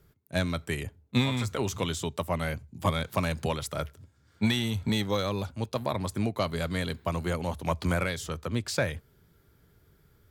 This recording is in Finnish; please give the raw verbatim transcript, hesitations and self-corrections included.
En mä tiedä. Mm. Onko se sitten uskollisuutta faneen, fane, faneen puolesta? Että... Niin, niin voi olla. Mutta varmasti mukavia, mielinpanuvia, unohtumattomia reissuja, että miksei?